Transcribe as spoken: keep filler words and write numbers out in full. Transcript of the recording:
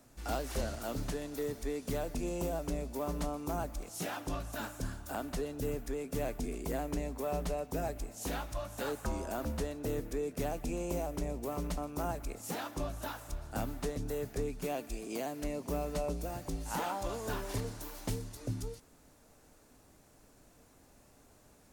Asa ampende peke yake yamegwa mamake. Ampende peke yake yamegwa babake. Eti ampende peke yake yamegwa mamake. Ampende peke yake yamegwa babake.